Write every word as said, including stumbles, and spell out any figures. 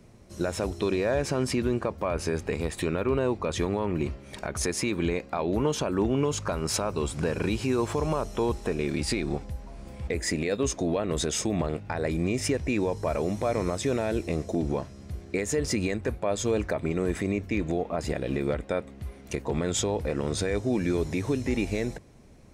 Las autoridades han sido incapaces de gestionar una educación online accesible a unos alumnos cansados de rígido formato televisivo. Exiliados cubanos se suman a la iniciativa para un paro nacional en Cuba. Es el siguiente paso del camino definitivo hacia la libertad, que comenzó el once de julio, dijo el dirigente